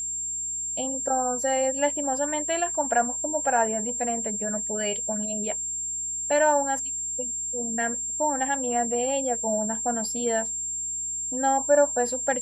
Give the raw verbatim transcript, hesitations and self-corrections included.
Entonces, lastimosamente las compramos como para días diferentes. Yo no pude ir con ella, pero aún así fui con una- con unas amigas de ella, con unas conocidas. No, pero fue súper